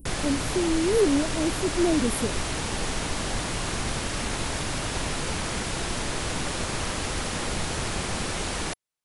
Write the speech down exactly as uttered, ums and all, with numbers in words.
and she knew I should notice it.